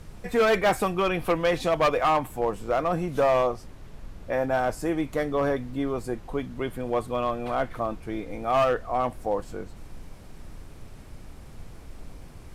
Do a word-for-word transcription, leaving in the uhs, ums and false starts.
Joey got some good information about the armed forces. I know he does. And uh, see if he can go ahead and give us a quick briefing what's going on in our country, in our armed forces.